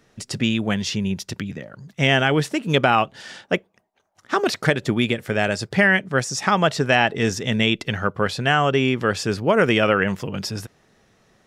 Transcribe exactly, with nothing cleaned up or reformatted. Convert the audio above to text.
to be when she needs to be there. And I was thinking about, like, how much credit do we get for that as a parent versus how much of that is innate in her personality versus what are the other influences?